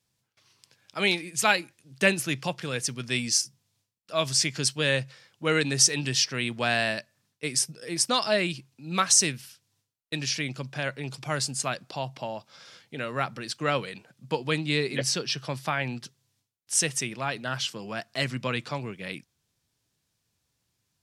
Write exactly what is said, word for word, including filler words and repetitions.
I mean, it's like densely populated with these, obviously, because we're we're in this industry where it's it's not a massive industry in compare in comparison to like pop or, you know, rap, but it's growing. But when you're in yeah. such a confined city like Nashville, where everybody congregates,